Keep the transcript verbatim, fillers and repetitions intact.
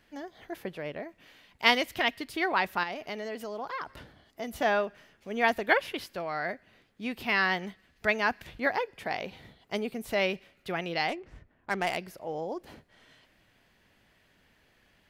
the refrigerator, and it's connected to your Wi-Fi, and then there's a little app. And so when you're at the grocery store, you can bring up your egg tray, and you can say, do I need eggs? Are my eggs old?